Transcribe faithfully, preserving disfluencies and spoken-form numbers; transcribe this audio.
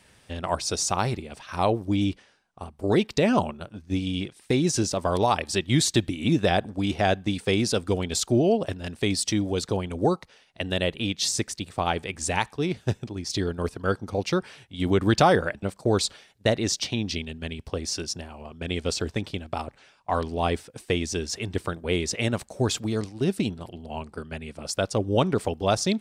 in our society of how we uh, break down the phases of our lives. It used to be that we had the phase of going to school, and then phase two was going to work, and then at age sixty-five exactly, at least here in North American culture, you would retire. And of course, that is changing in many places now. Uh, many of us are thinking about our life phases in different ways. And of course, we are living longer, many of us. That's a wonderful blessing.